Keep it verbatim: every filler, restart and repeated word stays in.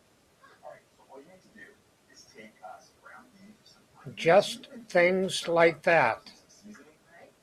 Just things like that.